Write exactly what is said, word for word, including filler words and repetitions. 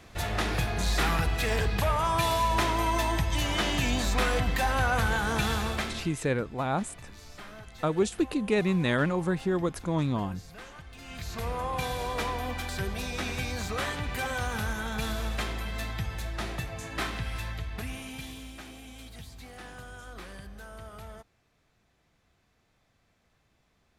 She said at last. I wish we could get in there and overhear what's going on.